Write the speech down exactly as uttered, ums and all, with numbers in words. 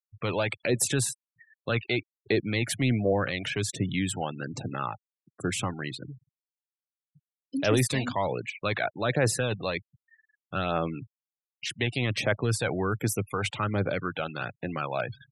but like it's just like it it makes me more anxious to use one than to not for some reason. At least in college. Like like I said, like um, making a checklist at work is the first time I've ever done that in my life.